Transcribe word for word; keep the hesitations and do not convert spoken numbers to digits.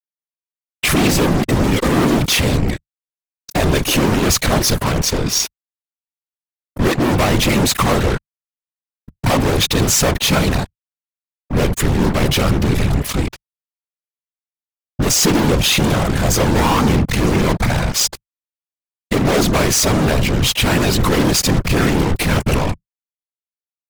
treason in the early Qing, and the curious consequences. Written by James Carter. Published in SupChina. Read for you by John B. Van Fleet. The city of Xi'an has a long imperial past. It was by some measures China's greatest imperial capital.